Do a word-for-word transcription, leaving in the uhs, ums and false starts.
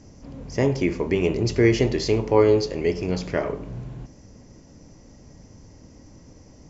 Thank you for being an inspiration to Singaporeans and making us proud.